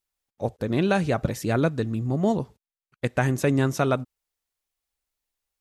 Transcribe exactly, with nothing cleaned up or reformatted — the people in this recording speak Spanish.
obtenerlas y apreciarlas del mismo modo. Estas enseñanzas las